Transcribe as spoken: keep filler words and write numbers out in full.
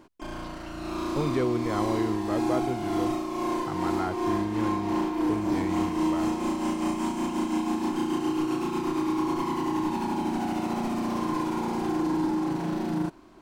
Oúnjẹ wo ni àwọn Yorùbá gbádùn jùlọ? Àmàlà àti iyán ni oúnjẹ Yorùbá.